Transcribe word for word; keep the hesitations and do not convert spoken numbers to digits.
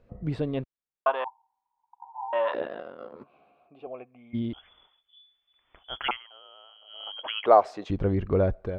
bisogna entrare eh, diciamo le di classici tra virgolette.